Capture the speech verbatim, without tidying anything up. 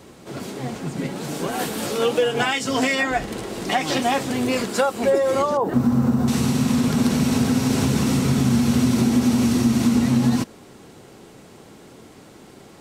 A little bit of nasal hair action happening near the top there and all.